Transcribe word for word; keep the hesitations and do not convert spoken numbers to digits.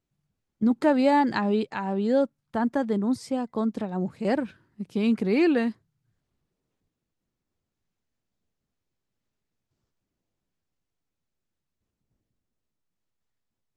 Nunca habían habi- habido tantas denuncias contra la mujer. Qué increíble.